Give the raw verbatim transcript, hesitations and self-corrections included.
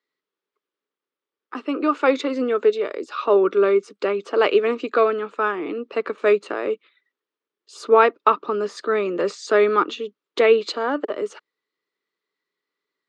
I think your photos and your videos hold loads of data. Like, even if you go on your phone, pick a photo, swipe up on the screen, there's so much data that is